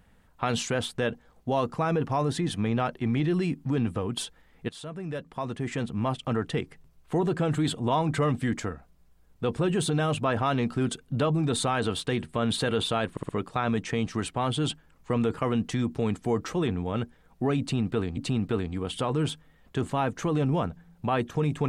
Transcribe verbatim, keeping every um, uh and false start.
Han stressed that while climate policies may not immediately win votes, it's something that politicians must undertake for the country's long-term future. The pledges announced by Han includes doubling the size of state funds set aside for, for climate change responses from the current two point four trillion won, or eighteen billion, eighteen billion U S dollars, to five trillion won by twenty twenty.